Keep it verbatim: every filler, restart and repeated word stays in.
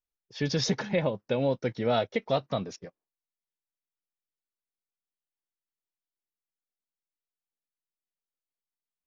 集中してくれよって思う時は結構あったんですよ。